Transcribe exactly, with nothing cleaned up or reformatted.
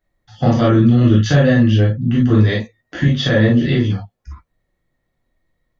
prendra le nom de Challenge Dubonnet, puis Challenge Évian.